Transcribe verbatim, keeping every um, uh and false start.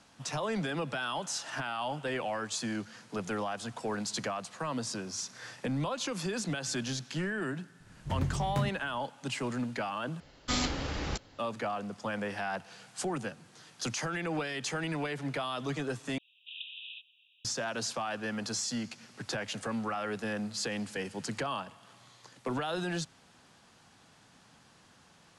telling them about how they are to live their lives in accordance to God's promises. And much of his message is geared on calling out the children of God, of God and the plan they had for them. So turning away, turning away from God, looking at the things to satisfy them and to seek protection from, rather than staying faithful to God. But rather than just